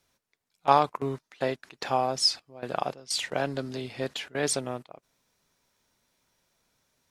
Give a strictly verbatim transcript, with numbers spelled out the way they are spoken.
Our group played guitars while the others randomly hit resonant up.